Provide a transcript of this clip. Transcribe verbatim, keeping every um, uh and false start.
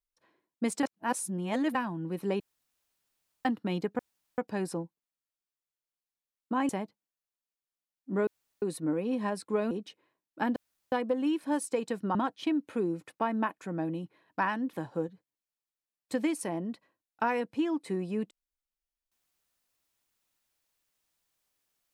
Mister Asniel lived down with Lady and made a pr proposal. I said, Rosemary has grown age, and I believe her state of mind much improved by matrimony and the hood. To this end, I appeal to you